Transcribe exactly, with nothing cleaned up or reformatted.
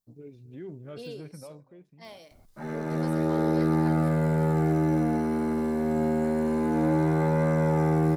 dois mil, mil novecentos e noventa e nove, uma coisa assim. É. Que você falou, educação.